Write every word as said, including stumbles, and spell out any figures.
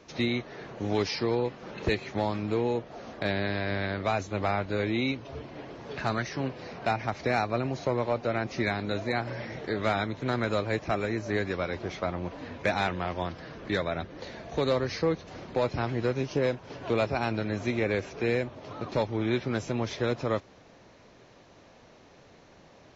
وشو، تکواندو، وزنه برداری، همشون در هفته اول مسابقات دارن تیراندازی و میتونن مدال‌های طلایی زیادی برای کشورمون به ارمغان بیاورن. خدا رو شکر با تمهیداتی که دولت اندونزی گرفته تا حدودی تونسته مشکل ترافیک